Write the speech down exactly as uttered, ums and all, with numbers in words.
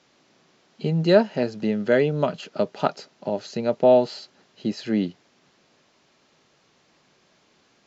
India has been very much a part of Singapore's history